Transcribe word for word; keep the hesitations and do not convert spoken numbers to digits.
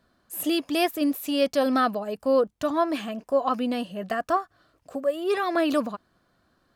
"Sleepless in सिएटल"मा भएको Tom ह्याङ्कको अभिनय हेर्दा त खुबै रमाइलो भयो।